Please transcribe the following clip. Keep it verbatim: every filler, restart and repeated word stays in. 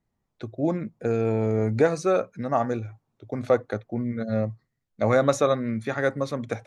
تكون آه، جاهزه ان انا اعملها، تكون فكه، تكون آه، لو هي مثلا في حاجات مثلا بتحتاج